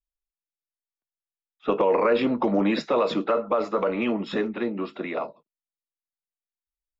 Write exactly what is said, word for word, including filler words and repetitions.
Sota el règim comunista la ciutat va esdevenir un centre industrial.